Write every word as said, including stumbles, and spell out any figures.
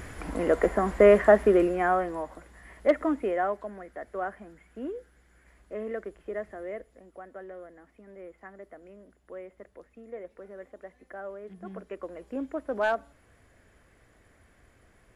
en lo que son cejas y delineado en ojos. ¿Es considerado como el tatuaje en sí? Es lo que quisiera saber. En cuanto a la donación de sangre, también puede ser posible después de haberse practicado esto, uh-huh. porque con el tiempo esto va